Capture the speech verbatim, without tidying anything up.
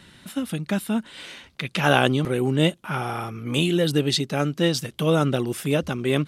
FENCAZA, que cada año reúne a miles de visitantes de toda Andalucía, también